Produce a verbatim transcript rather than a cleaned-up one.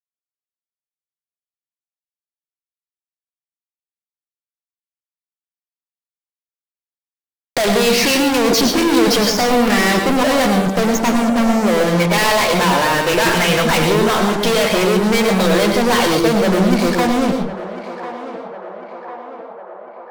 Tại vì phim nhiều chi tiết, nhiều chiều sâu mà cứ mỗi lần tên xong xong rồi người ta lại bảo là cái đoạn này nó phải như nọ như kia, thế nên là mở lên xem lại để xem có đúng như thế không.